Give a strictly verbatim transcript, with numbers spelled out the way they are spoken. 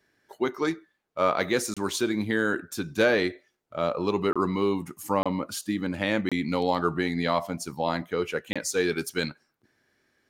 quickly. Uh, I guess as we're sitting here today, uh, a little bit removed from Stephen Hamby no longer being the offensive line coach, I can't say that it's been